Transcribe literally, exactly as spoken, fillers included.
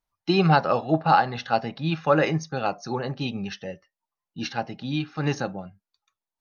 Dem hat Europa eine Strategie voller Inspiration entgegengestellt: die Strategie von Lissabon.